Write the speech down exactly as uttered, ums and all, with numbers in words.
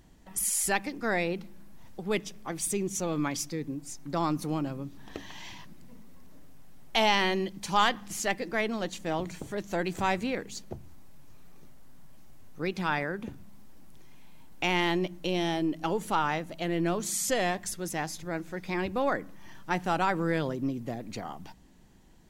Second grade, which I've seen some of my students, Dawn's one of them, and taught second grade in Litchfield for thirty-five years. Retired, and in oh five and in oh six was asked to run for county board. I thought, I really need that job.